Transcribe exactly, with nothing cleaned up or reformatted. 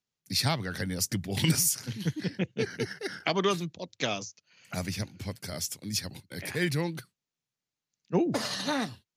Ich habe gar kein Erstgeborenes. Aber du hast einen Podcast. Aber ich habe einen Podcast und ich habe auch eine Erkältung. Oh.